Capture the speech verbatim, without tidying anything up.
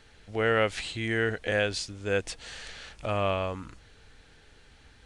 aware of here is that um,